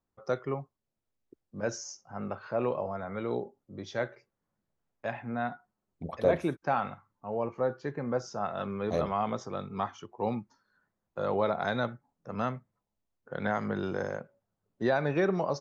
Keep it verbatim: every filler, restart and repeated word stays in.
تاكله، بس هندخله او هنعمله بشكل احنا الاكل مختلف. بتاعنا هو الفرايد تشيكن، بس اما يبقى حلو. معاه مثلا محشي كرنب، آه، ورق عنب، تمام. نعمل آه، يعني غير